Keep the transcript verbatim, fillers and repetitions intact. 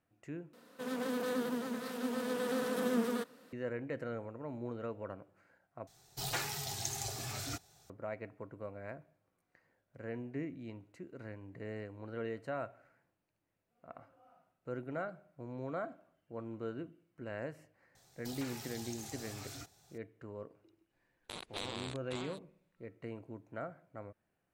Two இதை ரெண்டு எத்தனை தடவை போட்டோம்னா மூணு தடவை போடணும். அப் ப்ராக்கெட் போட்டுக்கோங்க. ரெண்டு இன்ட்டு ரெண்டு மூணு தடவை எழுதியாச்சா? பெருக்குனா மூணா ஒன்பது ப்ளஸ் ரெண்டு இன்ட்டு ரெண்டு இன்ட்டு ரெண்டு எட்டு வரும். ஒன்பதையும் எட்டையும் கூட்டினா நம்ம